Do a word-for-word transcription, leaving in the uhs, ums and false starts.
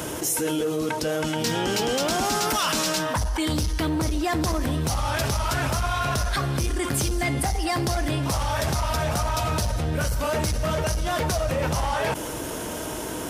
सलूटम दिल कमरिया मोरे तिरछी नजरिया मोरे